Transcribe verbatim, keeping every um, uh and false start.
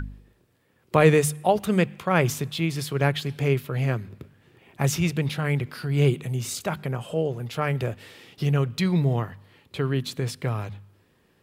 by this ultimate price that Jesus would actually pay for him, as he's been trying to create, and he's stuck in a hole and trying to, you know, do more to reach this God.